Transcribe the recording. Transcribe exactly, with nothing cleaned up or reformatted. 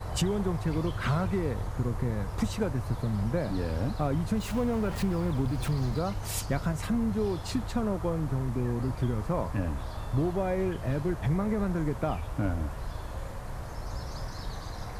지원 정책으로 강하게 그렇게 푸시가 됐었었는데 예. 아, 이천십오 년 같은 경우에 모디 총리가 약 한 삼조 칠천억 원 정도를 들여서 예. 모바일 앱을 백만 개 만들겠다. 예.